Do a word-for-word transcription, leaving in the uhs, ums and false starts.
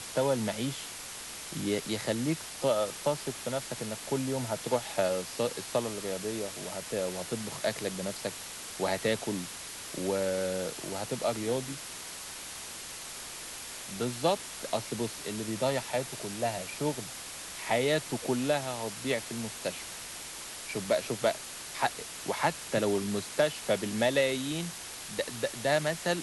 المستوى المعيشي يخليك تثق في نفسك انك كل يوم هتروح الصاله الرياضيه وهت... وهتطبخ اكلك بنفسك وهتاكل و... وهتبقى رياضي. بالظبط. اصل بص، اللي بيضيع حياته كلها شغل حياته كلها هتضيع في المستشفى. شوف بقى شوف بقى حق. وحتى لو المستشفى بالملايين، ده, ده, ده مثل